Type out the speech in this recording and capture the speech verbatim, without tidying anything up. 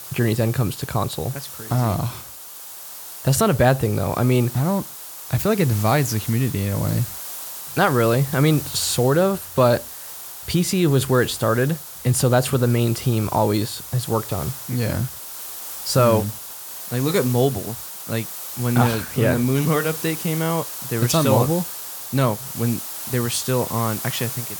Journey's End comes to console. That's crazy. Oh. That's not a bad thing, though. I mean... I don't... I feel like it divides the community in a way. Not really. I mean, sort of, but P C was where it started, and so that's where the main team always has worked on. Yeah. So... Mm. Like, look at mobile. Like, when the, uh, yeah. when the Moonlord update came out, they were it's still... on mobile? No, when they were still on... Actually, I think it